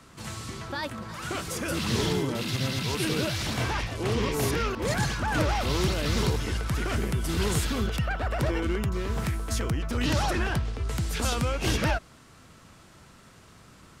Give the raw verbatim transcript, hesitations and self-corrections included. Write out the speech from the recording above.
ちょいと言ってな。